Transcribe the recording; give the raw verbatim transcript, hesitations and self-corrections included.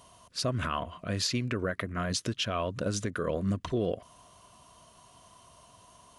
Somehow, I seemed to recognize the child as the girl in the pool.